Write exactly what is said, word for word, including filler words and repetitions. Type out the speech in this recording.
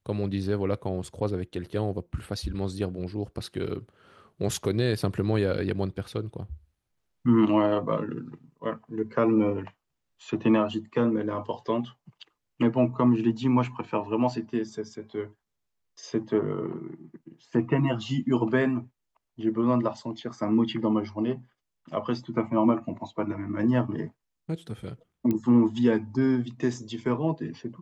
Comme on disait, voilà, quand on se croise avec quelqu'un, on va plus facilement se dire bonjour parce que on se connaît et simplement il y a, il y a moins de personnes, quoi. Hmm, ouais, bah, le, le- ouais, le calme, euh, cette énergie de calme, elle est importante. Mais bon, comme je l'ai dit, moi, je préfère vraiment cette, cette, cette, cette, euh, cette énergie urbaine. J'ai besoin de la ressentir, ça me motive dans ma journée. Après, c'est tout à fait normal qu'on pense pas de la même manière, mais Ouais, tout à fait. on, on vit à deux vitesses différentes et c'est tout.